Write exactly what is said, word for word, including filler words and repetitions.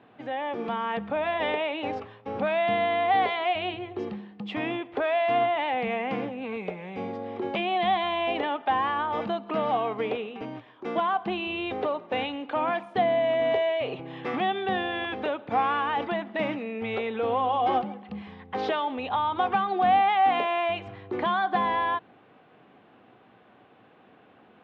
Deserve my praise, praise, true praise. It ain't about the glory, what people think or say. Remove the pride within me, Lord, and show me all my wrong ways.